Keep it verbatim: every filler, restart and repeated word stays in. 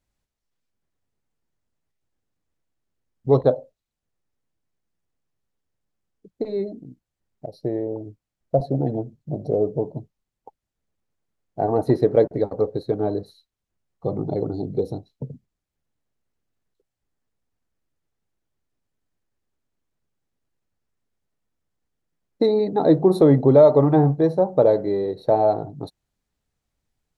Vos sa- sí, hace, hace un año, dentro de poco. Además hice prácticas profesionales con algunas empresas. Sí, no, el curso vinculaba con unas empresas para que ya, no